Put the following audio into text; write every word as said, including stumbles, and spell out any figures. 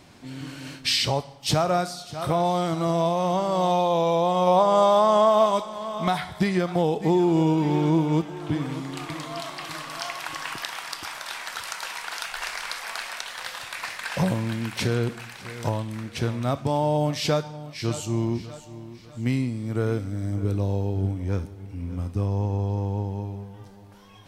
شادتر از کائنات مهدی موعود بین. آنکه آنکه نباشد جزو میر ولایت مدار.